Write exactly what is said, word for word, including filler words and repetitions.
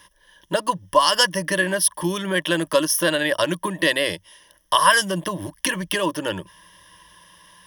నాకు బాగా దగ్గరైన స్కూల్మేట్లను కలుస్తానని అనుకుంటేనే ఆనందంతో ఉక్కిరిబిక్కిరి అవుతున్నాను.